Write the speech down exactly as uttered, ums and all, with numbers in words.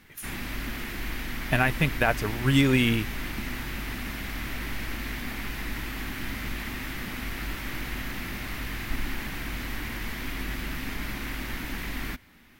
And I think that's a really